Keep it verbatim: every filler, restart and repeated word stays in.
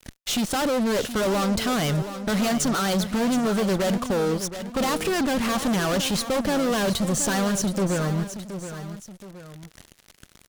She thought over it for a long time, her handsome eyes brooding over the red coals, but after about half an hour she spoke out aloud to the silence of the room.